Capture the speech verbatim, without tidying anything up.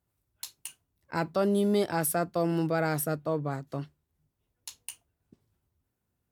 Atọ n'ime asatọ mụbara asatọ bụ atọ.